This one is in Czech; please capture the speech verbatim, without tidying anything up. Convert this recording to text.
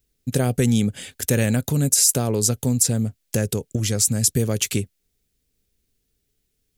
Trápením, které nakonec stálo za koncem této úžasné zpěvačky.